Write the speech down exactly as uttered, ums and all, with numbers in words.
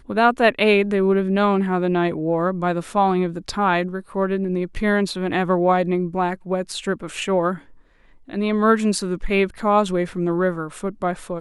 Without that aid, they would have known how the night wore by the falling of the tide recorded in the appearance of an ever-widening black wet strip of shore, and the emergence of the paved causeway from the river foot by foot.